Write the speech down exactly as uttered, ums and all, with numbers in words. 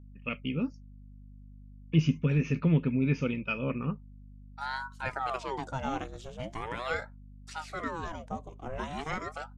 rápidos. Y sí puede ser como que muy desorientador, ¿no? Ah, hay aplicaciones de colaboración, eso sí. Se suele un poco.